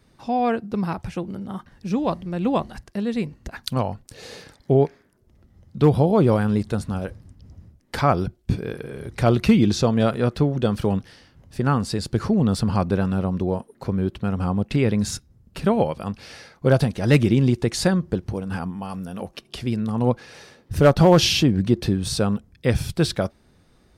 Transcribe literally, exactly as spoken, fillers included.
Har de här personerna råd med lånet eller inte? Ja, och då har jag en liten sån här kalp, kalkyl som jag, jag tog den från Finansinspektionen som hade den när de då kom ut med de här amorteringskraven. Och jag tänkte jag lägger in lite exempel på den här mannen och kvinnan. Och för att ha tjugo tusen efter skatt